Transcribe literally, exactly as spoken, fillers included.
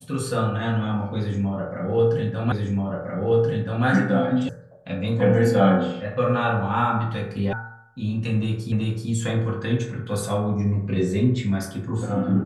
construção, né? Não é uma coisa de uma hora para outra, então mais de uma hora para outra, então mais verdade. É bem complexo. É, é tornar um hábito, é criar e entender que, entender que isso é importante para a tua saúde no presente, mas que para o futuro